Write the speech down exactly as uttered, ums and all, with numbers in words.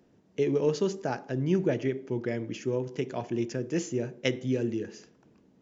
It will also start a new graduate programme which will take off later this year at the earliest